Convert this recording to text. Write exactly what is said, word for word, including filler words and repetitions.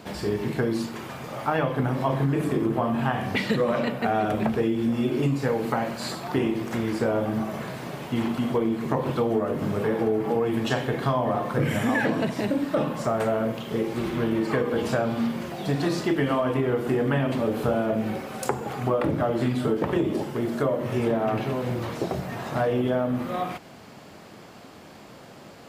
here because A, I can, I can lift it with one hand. Right. Um, the, the Intel Fax bid is um, you, you, well, you can prop a door open with it, or, or even jack a car up cleaning it up. So um, it, it really is good. But um, to just give you an idea of the amount of um, work that goes into a bid, we've got here a. Um,